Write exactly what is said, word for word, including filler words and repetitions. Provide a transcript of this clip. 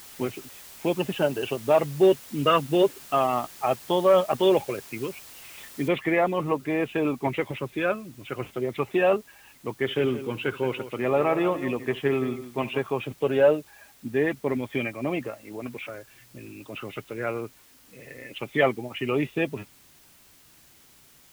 pues fue precisamente eso, dar voz, dar voz a, a, toda, a todos los colectivos. Entonces creamos lo que es el Consejo Social, el Consejo Sectorial Social, lo que es el Consejo Sectorial Agrario y lo que es el Consejo Sectorial de Promoción Económica. Y bueno, pues el Consejo Sectorial eh, Social, como así lo dice, pues